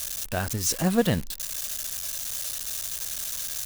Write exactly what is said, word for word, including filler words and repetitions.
That is evident.